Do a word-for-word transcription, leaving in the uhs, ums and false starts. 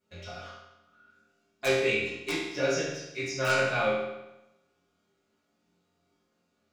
I think it doesn't it's not about